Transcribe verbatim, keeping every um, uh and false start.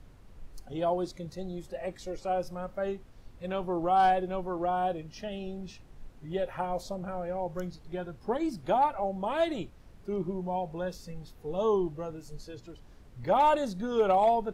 He always continues to exercise my faith and override and override and change, yet how somehow He all brings it together. Praise God Almighty, through whom all blessings flow, brothers and sisters. God is good all the